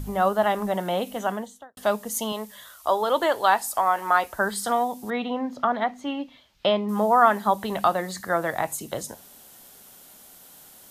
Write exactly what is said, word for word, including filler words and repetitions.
know that I'm going to make is I'm going to start focusing a little bit less on my personal readings on Etsy and more on helping others grow their Etsy business.